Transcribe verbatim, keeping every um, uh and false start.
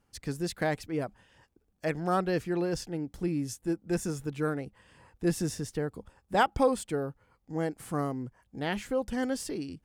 because this cracks me up. And Rhonda, if you're listening, please, th- this is the journey. This is hysterical. That poster went from Nashville, Tennessee